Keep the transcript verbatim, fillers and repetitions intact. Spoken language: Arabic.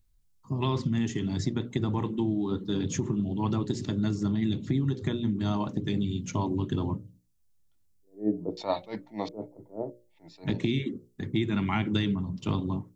خلاص ماشي، انا هسيبك كده برضو ت- تشوف الموضوع ده وتسأل ناس زمايلك فيه، ونتكلم بقى وقت تاني ان شاء الله كده برضو. يا ريت، بس هحتاج نصيحتك ها في ثانية. اكيد اكيد، انا معاك دايما ان شاء الله.